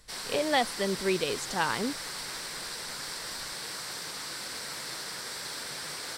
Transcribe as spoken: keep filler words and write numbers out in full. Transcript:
in less than three days' time.